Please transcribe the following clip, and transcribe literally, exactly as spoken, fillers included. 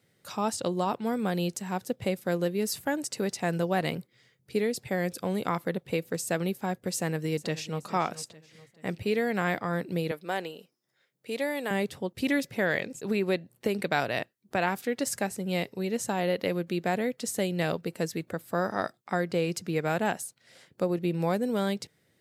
cost a lot more money to have to pay for Olivia's friends to attend the wedding. Peter's parents only offer to pay for seventy-five percent of the additional cost, and Peter and I aren't made of money. Peter and I told Peter's parents we would think about it, but after discussing it, we decided it would be better to say no because we'd prefer our, our day to be about us, but would be more than willing to